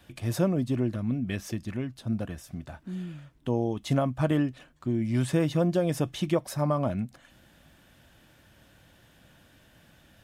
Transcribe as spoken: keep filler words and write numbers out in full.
개선 의지를 담은 메시지를 전달했습니다. 음. 또 지난 팔 일 그 유세 현장에서 피격 사망한